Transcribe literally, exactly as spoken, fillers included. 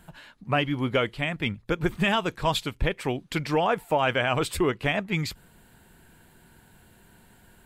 maybe we'll go camping. But with now the cost of petrol to drive five hours to a camping spot,